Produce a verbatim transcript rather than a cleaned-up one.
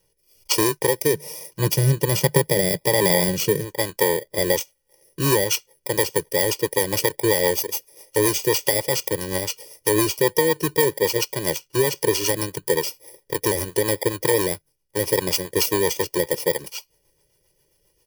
Sí, creo que mucha gente no está preparada para el avance en cuanto a las I As con respecto a esto, que debemos ser cuidadosos. He visto estafas con I As, he visto todo tipo de cosas con las I As precisamente por eso, porque la gente no controla la información que sube a estas plataformas.